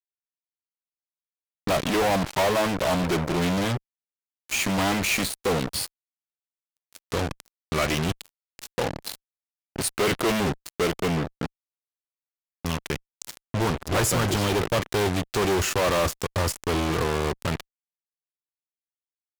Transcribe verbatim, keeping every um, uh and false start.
Da, eu am Haaland, am De Bruyne și mai am și Stones. Stones. La linii? Stones. Sper că nu, sper că nu. Ok. Bun, hai să mergem mai departe. Victorie ușoară astfel, astfel uh,